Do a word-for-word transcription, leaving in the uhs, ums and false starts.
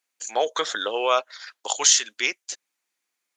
في موقف اللي هو باخش البيت